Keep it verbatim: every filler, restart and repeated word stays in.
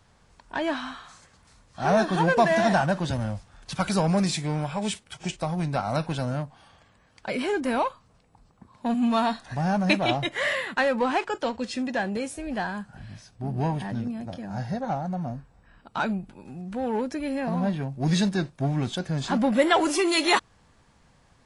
아야. 안 할 거죠. 오빠 부탁하는데 안 할 거잖아요. 저 밖에서 어머니 지금 하고 싶, 듣고 싶다 하고 있는데 안 할 거잖아요. 아, 해도 돼요? 엄마. 엄마 하나 해봐. 아니, 뭐 할 것도 없고 준비도 안 돼 있습니다. 알겠어. 뭐, 뭐 하고 싶은데. 나중에 할게요. 아, 해봐, 하나만. 아, 뭘 어떻게 해요? 하나만 해줘. 오디션 때 뭐 불렀죠, 태연 씨? 아, 뭐 맨날 오디션 얘기야.